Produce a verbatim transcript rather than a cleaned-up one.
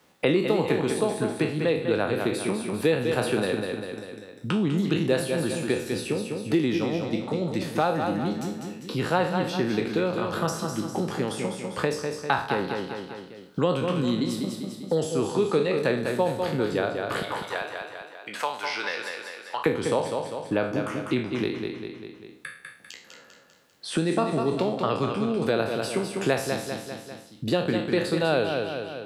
Elle étend en quelque sorte le périmètre de la réflexion vers l'irrationnel, d'où une hybridation des superstitions, des légendes, des contes, des fables, des mythes, qui ravivent chez le lecteur un principe de compréhension presque archaïque. Loin de tout nihilisme, on se reconnecte à une forme primordiale, une forme de genèse. En quelque sorte, la boucle est bouclée. Ce n'est pas pour autant un retour vers la fiction classique, bien que les personnages